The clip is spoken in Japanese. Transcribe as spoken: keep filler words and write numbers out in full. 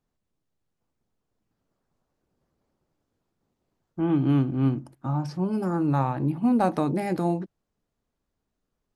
うんうんうん。ああ、そうなんだ。日本だとね、動物